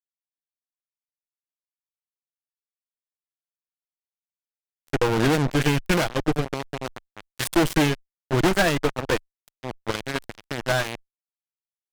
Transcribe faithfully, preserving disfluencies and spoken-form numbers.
我觉得你就是这两个部分都就是我就在一个很北，我就是在